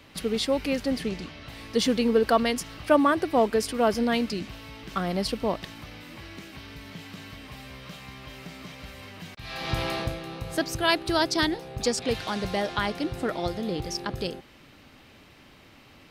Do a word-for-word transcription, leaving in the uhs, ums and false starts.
will be showcased in three D. The shooting will commence from month of August two thousand nineteen. I N S report. Subscribe to our channel. Just click on the bell icon for all the latest updates.